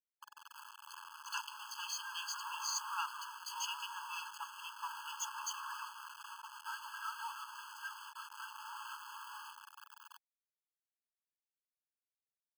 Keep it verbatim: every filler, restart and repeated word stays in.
Documentation needs to be scrubbed to check in the new company confidential material.